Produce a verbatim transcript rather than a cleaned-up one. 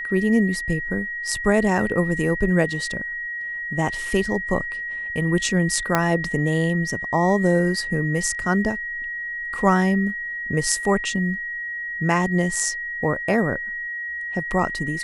reading a newspaper spread out over the open register, that fatal book in which are inscribed the names of all those whom misconduct, crime, misfortune, madness, or error have brought to these